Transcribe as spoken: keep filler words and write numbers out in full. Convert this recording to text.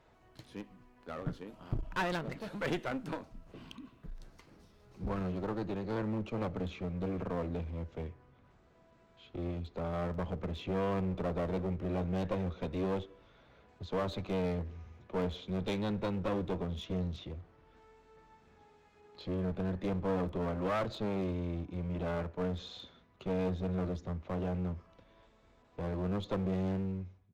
Sí, claro que sí. Adelante. Y tanto. Bueno, yo creo que tiene que ver mucho la presión del rol de jefe. Sí, estar bajo presión, tratar de cumplir las metas y objetivos, eso hace que pues no tengan tanta autoconciencia. Sí, no tener tiempo de autoevaluarse y, y mirar pues qué es en lo que están fallando. Y algunos también